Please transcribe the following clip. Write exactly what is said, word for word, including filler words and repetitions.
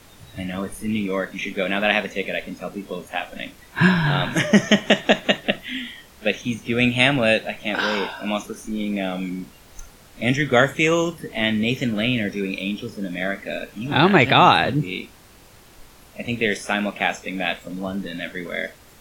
I know it's in New York. You should go. Now that I have a ticket, I can tell people it's happening. um, but he's doing Hamlet. I can't wait. I'm also seeing um, Andrew Garfield and Nathan Lane are doing Angels in America. You oh my god! I think they're simulcasting that from London everywhere.